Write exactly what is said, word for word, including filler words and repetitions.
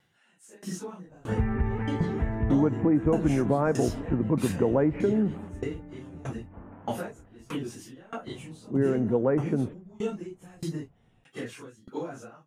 You would please open your Bibles to the book of Galatians. We are in Galatians